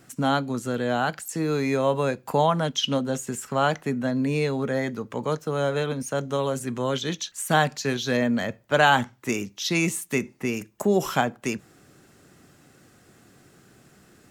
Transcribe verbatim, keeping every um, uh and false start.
snagu za reakciju i ovo je konačno da se shvati da nije u redu. Pogotovo ja velim, sad dolazi Božić, sad će žene prati, čistiti, kuhati,